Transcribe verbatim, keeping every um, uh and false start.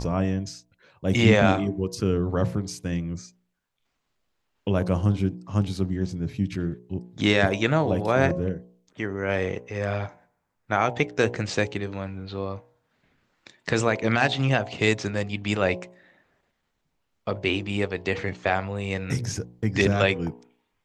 science, like yeah. being able to reference things like a hundred hundreds of years in the future. Yeah, you know like what? You there. You're right. Yeah. Now I'll pick the consecutive ones as well. Because like imagine you have kids and then you'd be like a baby of a different family and Ex- exactly. did like